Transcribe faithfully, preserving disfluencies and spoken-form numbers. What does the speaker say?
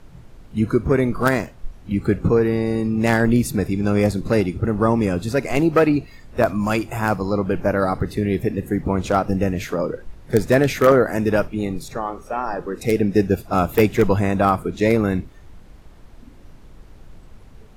You could put in Grant. You could put in Aaron Neesmith, even though he hasn't played. You could put in Romeo. Just like anybody that might have a little bit better opportunity of hitting a three-point shot than Dennis Schroeder. Because Dennis Schroeder ended up being strong side, where Tatum did the uh, fake dribble handoff with Jalen.